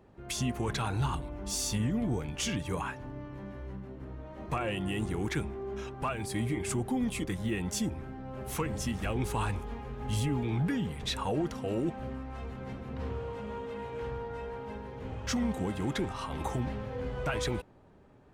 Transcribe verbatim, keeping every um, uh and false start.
劈波斩浪，行稳致远。百年邮政，伴随运输工具的演进，奋起扬帆，勇立潮头。中国邮政航空诞生。